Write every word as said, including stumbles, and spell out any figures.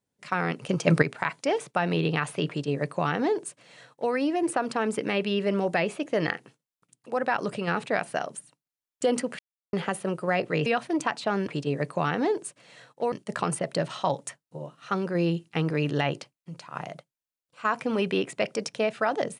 current contemporary practice by meeting our C P D requirements, or even sometimes it may be even more basic than that. What about looking after ourselves? Dental practice has some great reasons. We often touch on C P D requirements or the concept of HALT, or hungry, angry, late and tired. How can we be expected to care for others?